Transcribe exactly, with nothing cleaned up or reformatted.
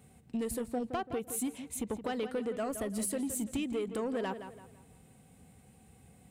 ne se font pas petits. C'est pourquoi l'école de danse a dû solliciter des dons de la